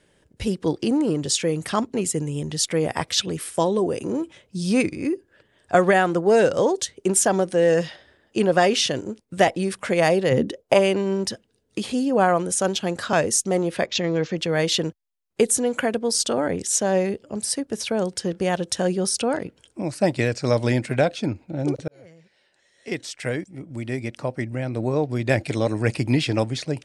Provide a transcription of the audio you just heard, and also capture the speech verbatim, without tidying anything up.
people in the industry and companies in the industry are actually following you around the world in some of the innovation that you've created. And here you are on the Sunshine Coast, manufacturing refrigeration. It's an incredible story. So I'm super thrilled to be able to tell your story. Well, thank you. That's a lovely introduction. And uh, it's true. We do get copied around the world. We don't get a lot of recognition, obviously.